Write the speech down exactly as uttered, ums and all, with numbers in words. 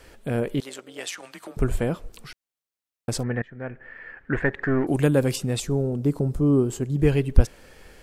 euh, et les obligations dès qu'on peut le faire. L'Assemblée nationale, le fait qu'au-delà de la vaccination, dès qu'on peut se libérer du pass